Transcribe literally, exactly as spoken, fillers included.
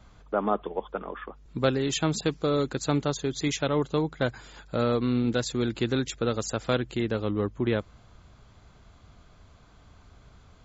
خدماتو غوښتنه وشوه. بلې شمس صاحب که څه هم تاسو یو څه اشاره ورته وکړه داسې ویل کېدل چې په دغه سفر کې دغه لوړپوړي